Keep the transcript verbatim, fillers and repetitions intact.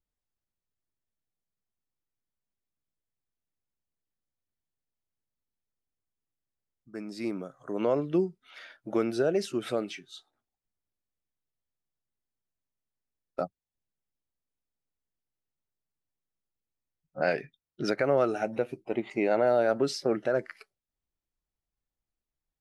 بنزيما، رونالدو، جونزاليس وسانشيز. صح. ايوه، اذا كان هو الهداف التاريخي، انا يا بص قلت لك.